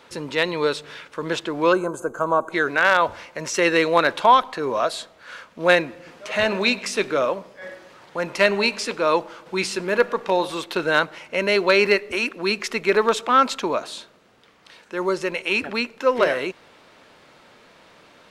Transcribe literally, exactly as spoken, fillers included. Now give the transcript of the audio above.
disingenuous for Mister Williams to come up here now and say they want to talk to us when ten weeks ago, when ten weeks ago we submitted proposals to them and they waited eight weeks to get a response to us. There was an eight-week delay.